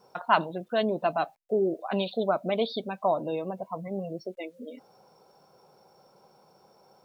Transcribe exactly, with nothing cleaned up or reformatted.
รักษามึงเป็นเพื่อนอยู่แต่แบบกูอันนี้กูแบบไม่ได้คิดมาก่อนเลยว่ามันจะทำให้มึงรู้สึกอย่างนี้